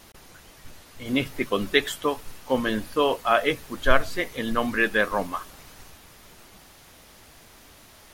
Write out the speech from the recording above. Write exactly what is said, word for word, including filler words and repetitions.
En este contexto comenzó a escucharse el nombre de Roma.